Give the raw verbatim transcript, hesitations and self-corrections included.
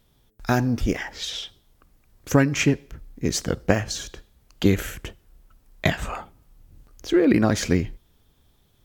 And yes, friendship is the best gift ever. It's really nicely